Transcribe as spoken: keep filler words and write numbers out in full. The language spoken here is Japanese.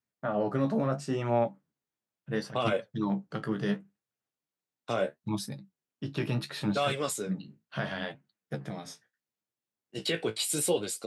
あ、僕の友達も、あれでした、建はい。築の学部ではい。いますね。一級建築士の資あ、い格ます？はいはいはい。やってます。え、結構きつそうですか？